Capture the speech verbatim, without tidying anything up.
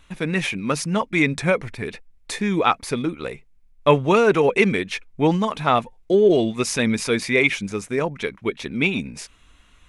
definition must not be interpreted too absolutely. A word or image will not have all the same associations as the object which it means.